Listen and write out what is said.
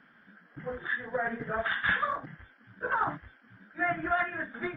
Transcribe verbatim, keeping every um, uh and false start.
You ready, go? Come on. Come on. You ain't, you ain't even speak